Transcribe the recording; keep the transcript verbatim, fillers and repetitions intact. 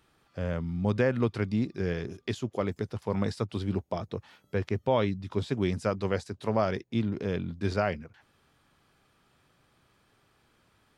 eh, modello tre D eh, e su quale piattaforma è stato sviluppato, perché poi di conseguenza dovreste trovare il, eh, il designer